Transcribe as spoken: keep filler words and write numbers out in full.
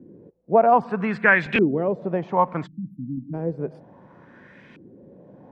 What else did these guys do? Where else do they show up in Scripture? These guys that